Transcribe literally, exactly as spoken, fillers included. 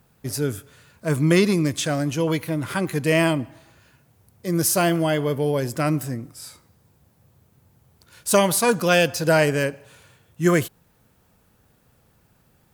of, of meeting the challenge, or we can hunker down in the same way we've always done things. So I'm so glad today that you are here.